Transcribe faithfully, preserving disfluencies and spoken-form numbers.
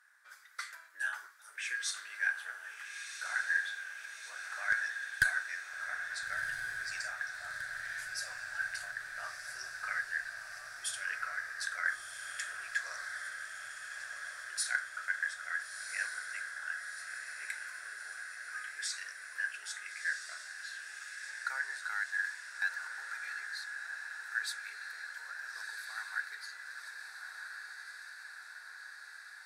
Now, I'm sure some of you guys are like, gardeners? What garden? Garden? Gardeners? Garden? What is he talking about? So, I'm talking about Philip Gardner, who started Gardeners Garden in twenty twelve. And starting Gardeners Garden, he had one thing in mind: making affordable, one hundred percent natural skincare products. Gardeners Gardener had humble beginnings, first being available at local farm markets.